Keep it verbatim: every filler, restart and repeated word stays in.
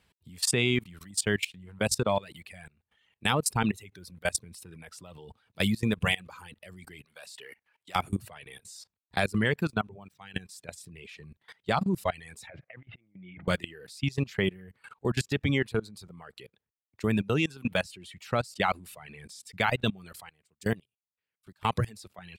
You've saved, you've researched, and you've invested all that you can. Now it's time to take those investments to the next level by using the brand behind every great investor, Yahoo Finance. As America's number one finance destination, Yahoo Finance has everything you need, whether you're a seasoned trader or just dipping your toes into the market. Join the millions of investors who trust Yahoo Finance to guide them on their financial journey. For comprehensive financial